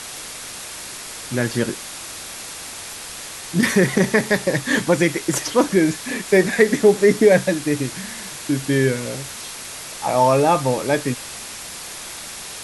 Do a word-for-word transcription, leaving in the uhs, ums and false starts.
L'Algérie. Bon, ça a été- je pense que ça n'a pas été mon pays, voilà, c'était. C'était, euh, Alors là, bon, là, t'es